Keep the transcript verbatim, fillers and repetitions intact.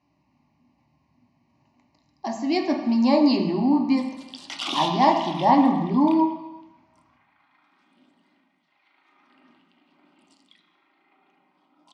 А свет от меня не любит, а я тебя люблю.